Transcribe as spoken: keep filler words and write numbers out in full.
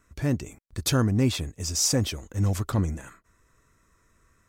Pending, determination is essential in overcoming them.